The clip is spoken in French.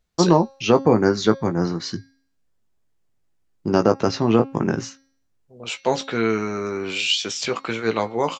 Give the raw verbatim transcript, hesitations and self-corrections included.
Non, C'est- non, japonaise, japonaise aussi. Une adaptation japonaise. Je pense que je- c'est sûr que je vais la voir.